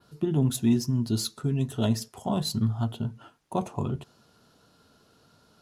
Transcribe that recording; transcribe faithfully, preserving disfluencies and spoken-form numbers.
Das Bildungswesen des Königreichs Preußen hatte Gotthold